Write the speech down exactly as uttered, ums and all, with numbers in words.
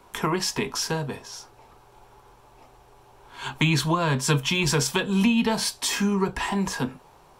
Eucharistic service. These words of Jesus that lead us to repentance